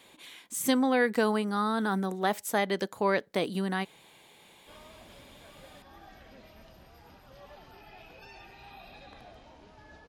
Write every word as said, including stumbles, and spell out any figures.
Similar going on on the left side of the court that you and I